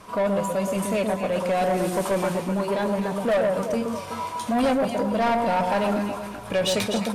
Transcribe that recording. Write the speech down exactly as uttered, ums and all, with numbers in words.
Conde, soy sincera, por ahí quedaron un poco más muy grandes las flores. Estoy muy acostumbrada a trabajar en proyectos